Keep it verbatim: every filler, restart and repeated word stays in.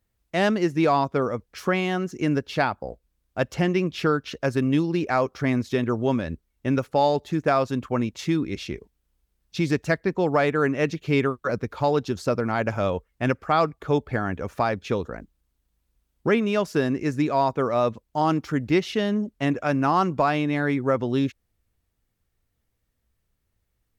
M is the author of Trans in the Chapel, Attending Church as a Newly Out Transgender Woman in the fall two thousand twenty-two issue. She's a technical writer and educator at the College of Southern Idaho and a proud co-parent of five children. Ray Nielsen is the author of On Tradition and a Non-Binary Revolution.